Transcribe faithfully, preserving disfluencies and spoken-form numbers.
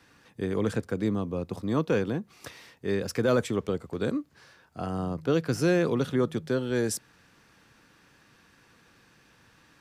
הולכת קדימה בתוכניות האלה, אז כדאי להקשיב לפרק הקודם. הפרק הזה הולך להיות יותר